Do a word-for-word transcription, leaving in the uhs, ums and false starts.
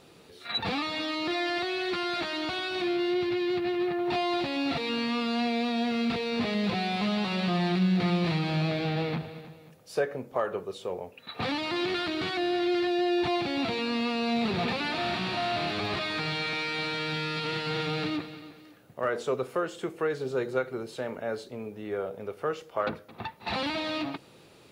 Second part of the solo. All right, so the first two phrases are exactly the same as in the uh, in the first part.